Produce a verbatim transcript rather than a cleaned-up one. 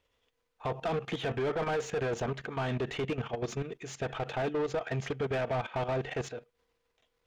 Hauptamtlicher Bürgermeister der Samtgemeinde Tedinghausen ist der parteilose Einzelbewerber Harald Hesse.